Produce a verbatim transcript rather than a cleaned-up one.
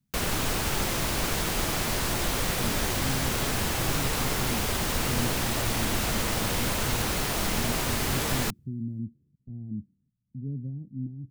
Um, will that match